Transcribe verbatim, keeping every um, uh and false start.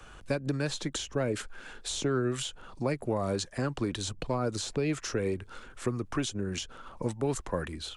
That domestic strife serves likewise amply to supply the slave trade from the prisoners of both parties.